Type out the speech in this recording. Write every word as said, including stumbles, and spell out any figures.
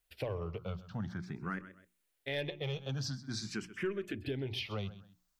third of twenty fifteen, right? And, and and this is this is just purely to demonstrate